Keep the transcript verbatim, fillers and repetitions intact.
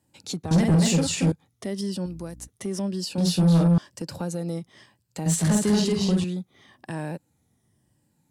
qui te permettent sur ta vision de boîte, tes ambitions sur tes trois années, ta stratégie de produit, euh,